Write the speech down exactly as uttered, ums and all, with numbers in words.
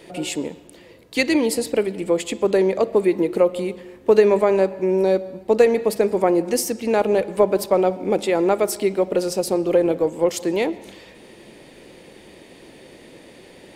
w piśmie. Kiedy minister sprawiedliwości podejmie odpowiednie kroki, podejmie postępowanie dyscyplinarne wobec pana Macieja Nawackiego, prezesa Sądu Rejonowego w Olsztynie?